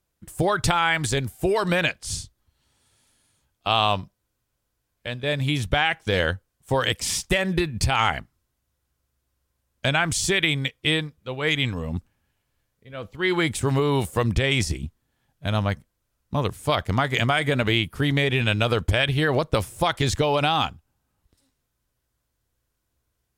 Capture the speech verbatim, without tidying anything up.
four times in four minutes. Um, and then he's back there for extended time. And I'm sitting in the waiting room, you know, three weeks removed from Daisy. And I'm like, motherfuck, am I, am I going to be cremating another pet here? What the fuck is going on?